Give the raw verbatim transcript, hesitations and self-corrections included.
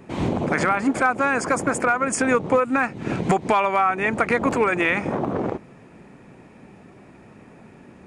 Takže vážení přátelé, dneska jsme strávili celý odpoledne opalováním, tak jako tu leni.